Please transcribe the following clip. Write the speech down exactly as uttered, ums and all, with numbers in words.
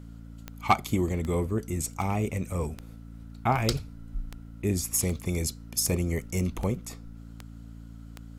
hotkey we're going to go over is I and O. I is the same thing as setting your endpoint.